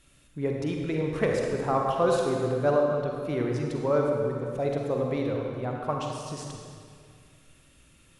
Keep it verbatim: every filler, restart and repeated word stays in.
We are deeply impressed with how closely the development of fear is interwoven with the fate of the libido and the unconscious system.